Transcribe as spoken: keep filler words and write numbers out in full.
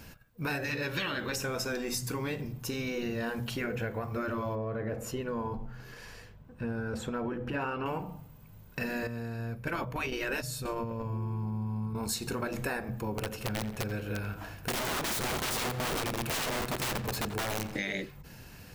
Beh, è vero che questa cosa degli strumenti, anch'io, cioè quando ero ragazzino eh, suonavo il piano, eh, però poi adesso non si trova il tempo praticamente per, per fare questo, si dedica molto tempo se vuoi. Eh,